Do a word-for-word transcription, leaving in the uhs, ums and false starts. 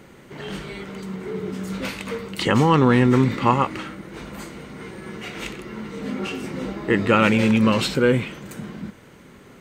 Come on, random pop. Good God, I need any mouse today.